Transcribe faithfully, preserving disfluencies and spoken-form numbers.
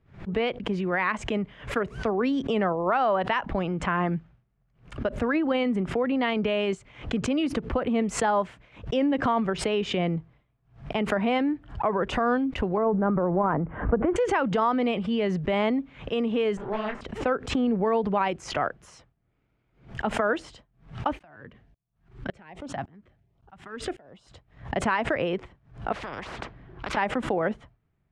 bit because you were asking for three in a row at that point in time. But three wins in forty-nine days, continues to put himself in the conversation. And for him, a return to world number one. But this is how dominant he has been in his last thirteen worldwide starts. A first, a third, a tie for seventh, a first, a first, a tie for eighth, a first, a tie for fourth,